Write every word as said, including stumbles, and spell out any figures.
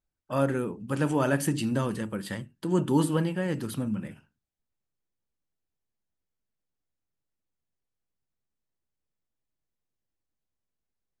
और मतलब वो अलग से जिंदा हो जाए परछाई, तो वो दोस्त बनेगा या दुश्मन बनेगा?